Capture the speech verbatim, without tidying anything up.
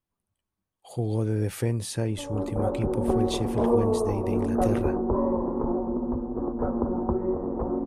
Jugó de defensa y su último equipo fue el Sheffield Wednesday de Inglaterra.